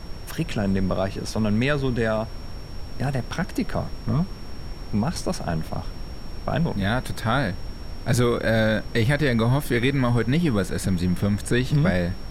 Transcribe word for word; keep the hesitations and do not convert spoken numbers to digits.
Frickler in dem Bereich ist, sondern mehr so der, ja, der Praktiker. Ne? Du machst das einfach. Beeindruckend. Ja, total. Also, äh, ich hatte ja gehofft, wir reden mal heute nicht über das S M siebenundfünfzig, mhm. weil